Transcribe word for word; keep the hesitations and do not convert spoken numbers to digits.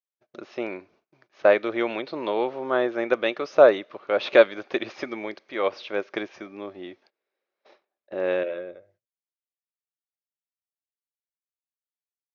Assim, saí do Rio muito novo, mas ainda bem que eu saí, porque eu acho que a vida teria sido muito pior se tivesse crescido no Rio. É...